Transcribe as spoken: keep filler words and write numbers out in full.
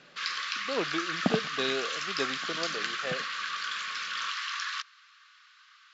No, the recent the I mean the recent one that we had.